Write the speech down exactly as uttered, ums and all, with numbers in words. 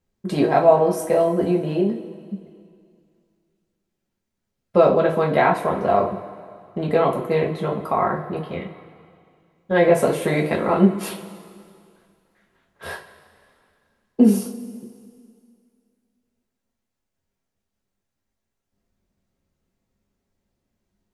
Do you have all those skills that you need? But what if when gas runs out and you get off the cleaning to the car? You can't. I guess that's true, you can run.